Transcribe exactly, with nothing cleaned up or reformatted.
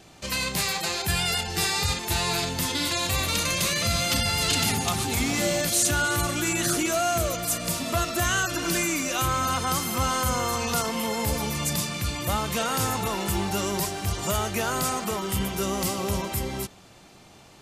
אך אי אפשר לחיות בדד בלי אהבה, למות vagabundo, vagabundo.